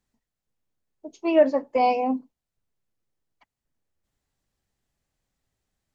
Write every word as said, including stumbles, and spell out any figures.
कुछ भी कर सकते हैं ये।